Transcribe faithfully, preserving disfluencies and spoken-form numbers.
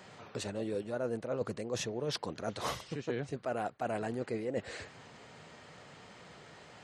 O sea, no, yo, yo ahora de entrada lo que tengo seguro es contrato sí, sí. para, para el año que viene.